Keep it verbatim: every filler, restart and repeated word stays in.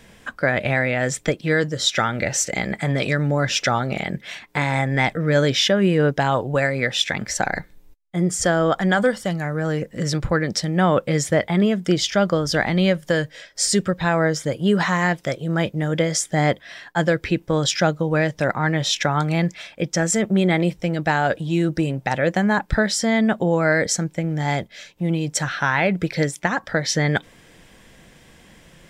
chakra areas that you're the strongest in and that you're more strong in, and that really show you about where your strengths are. And so another thing I really is important to note is that any of these struggles or any of the superpowers that you have that you might notice that other people struggle with or aren't as strong in, it doesn't mean anything about you being better than that person or something that you need to hide, because that person